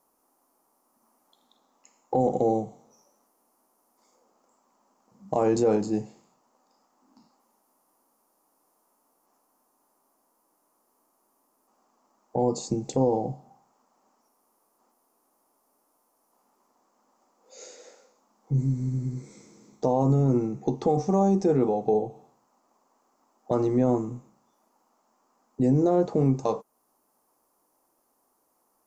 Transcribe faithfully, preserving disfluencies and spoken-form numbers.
어, 어. 알지, 알지. 어, 진짜. 나는 보통 후라이드를 먹어. 아니면 옛날 통닭.